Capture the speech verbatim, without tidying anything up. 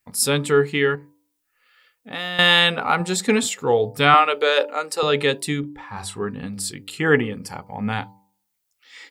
on center here. And I'm just going to scroll down a bit until I get to password and security and tap on that.